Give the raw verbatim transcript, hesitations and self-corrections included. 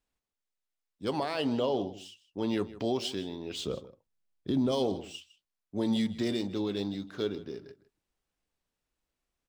Your mind knows when you're bullshitting yourself. It knows when you didn't do it and you could have did it.